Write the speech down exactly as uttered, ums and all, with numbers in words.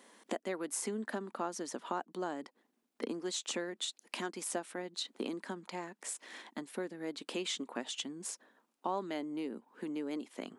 that there would soon come causes of hot blood, the English church, the county suffrage, the income tax, and further education questions, all men knew who knew anything.